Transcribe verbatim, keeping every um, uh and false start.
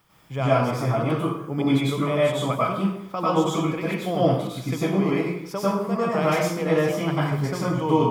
Já no encerramento, o ministro Edson Fachin falou sobre três pontos que, segundo ele, são fundamentais e merecem a reflexão de todos.